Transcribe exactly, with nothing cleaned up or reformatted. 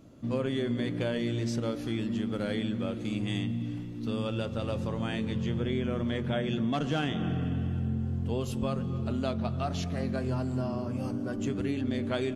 और ये मिकाईल, इसराफील, जिब्राइल बाकी हैं। तो अल्लाह ताला फरमाएंगे जिब्रील और मिकाईल मर जाएं तो उस पर अल्लाह का अर्श कहेगा या अल्लाह या अल्लाह जिब्रील मिकाईल